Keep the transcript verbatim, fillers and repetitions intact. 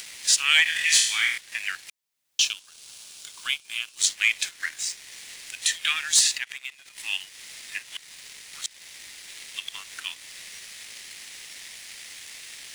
Beside his wife and their children, the great man was laid to rest, the two daughters stepping into the vault, and one was upon God.